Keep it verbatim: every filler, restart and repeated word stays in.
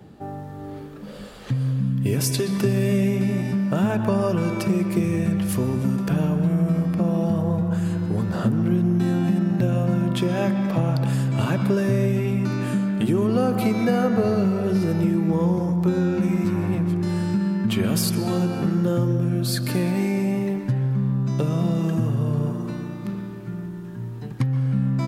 Yesterday I bought a ticket for the Powerball, one hundred million dollar jackpot. I played your lucky numbers and you won't believe just what numbers came up.